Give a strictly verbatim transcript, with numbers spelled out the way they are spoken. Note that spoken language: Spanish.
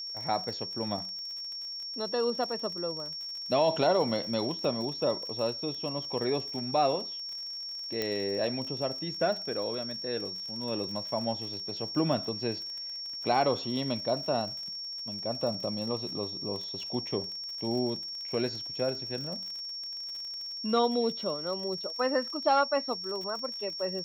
Ajá, Peso Pluma. ¿No te gusta Peso Pluma? No, claro, me, me gusta, me gusta. O sea, estos son los corridos tumbados, que hay muchos artistas, pero obviamente de los, uno de los más famosos es Peso Pluma. Entonces, claro, sí, me encantan. Me encantan, también los, los, los escucho. ¿Tú sueles escuchar ese género? No mucho, no mucho. Pues he escuchado a Peso Pluma porque pues es